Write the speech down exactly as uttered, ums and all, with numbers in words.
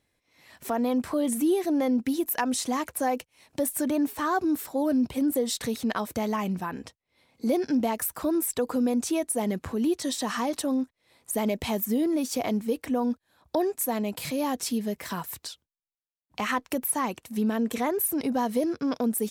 Von den pulsierenden Beats am Schlagzeug bis zu den farbenfrohen Pinselstrichen auf der Leinwand. Lindenbergs Kunst dokumentiert seine politische Haltung, seine persönliche Entwicklung und seine kreative Kraft. Er hat gezeigt, wie man Grenzen überwinden und sich